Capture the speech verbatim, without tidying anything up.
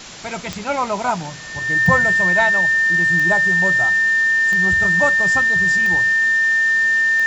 pero que si no lo logramos, porque el pueblo es soberano y decidirá quién vota, si nuestros votos son decisivos